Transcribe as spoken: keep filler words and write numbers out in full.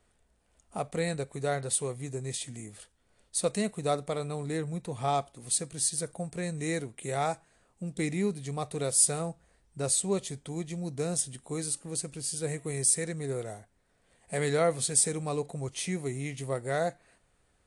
Aprenda a cuidar da sua vida neste livro. Só tenha cuidado para não ler muito rápido. Você precisa compreender o que há um período de maturação da sua atitude e mudança de coisas que você precisa reconhecer e melhorar. É melhor você ser uma locomotiva e ir devagar